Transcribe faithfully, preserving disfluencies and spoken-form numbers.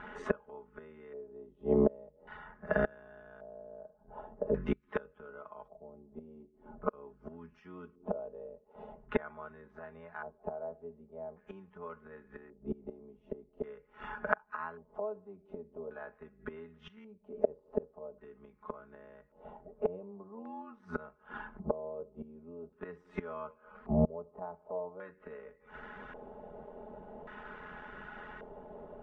سه قوه رژیم دیکتاتور آخوندی وجود داره. گمان زنی از طرف دیگه هم اینطور دیده میشه که الفاظی که دولت بلژیک استفاده میکنه امروز با دیروز بسیار متفاوته.